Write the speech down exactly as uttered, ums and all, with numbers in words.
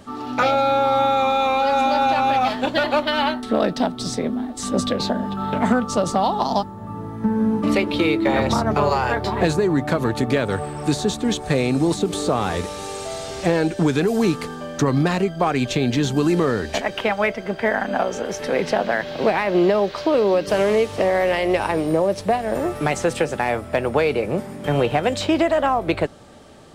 It's really tough to see my sisters hurt. It hurts us all. Thank you guys a lot. As they recover together, the sisters' pain will subside. And within a week, dramatic body changes will emerge. I can't wait to compare our noses to each other. I have no clue what's underneath there, and I know, I know it's better. My sisters and I have been waiting, and we haven't cheated at all because